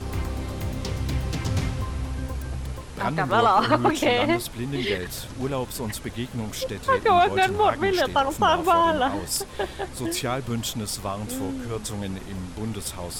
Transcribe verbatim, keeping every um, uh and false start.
Brandenburg und Landesblindengeld, Urlaubs- und Begegnungsstätte in Reutenhagen steht offenbar vor dem Aus. Sozialbündnis warnt vor Kürzungen im Bundeshaushalt.